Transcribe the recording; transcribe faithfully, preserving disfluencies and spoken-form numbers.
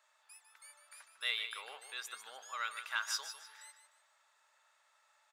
There you go, there's the moat around the castle.